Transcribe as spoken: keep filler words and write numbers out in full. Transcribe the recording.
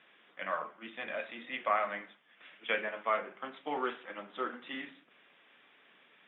in our recent S E C filings, which identify the principal risks and uncertainties